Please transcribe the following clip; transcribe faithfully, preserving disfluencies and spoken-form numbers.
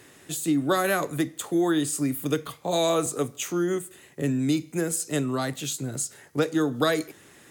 Majesty ride out victoriously for the cause of truth and meekness and righteousness. Let your right